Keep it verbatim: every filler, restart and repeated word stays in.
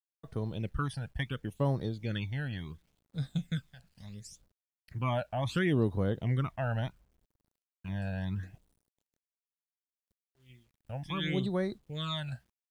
to them, and the person that picked up your phone is gonna hear you. Nice. But I'll show you real quick. I'm gonna arm it, and Three, don't two, would you wait? One.